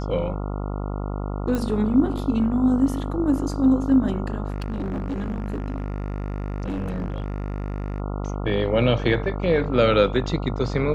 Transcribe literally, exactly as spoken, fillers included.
Sí. Pues yo me imagino, ha de ser como esos juegos de Minecraft que no tienen objetivo. Mm, Sí, bueno, fíjate que la verdad de chiquito sí me